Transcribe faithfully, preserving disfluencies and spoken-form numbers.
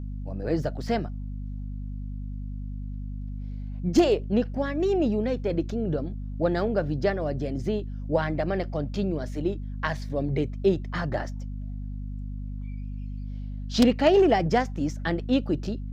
wameweza kusema. Je, ni kwa nini United Kingdom wanaunga vijana wa Gen Z waandamane continuously as from date eight August? Shirika hili la Justice and Equity